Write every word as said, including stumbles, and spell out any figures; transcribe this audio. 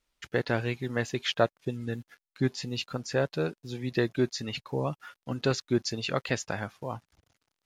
Später regelmäßig stattfindenden Gürzenich-Konzerte sowie der Gürzenich-Chor und das Gürzenich-Orchester hervor.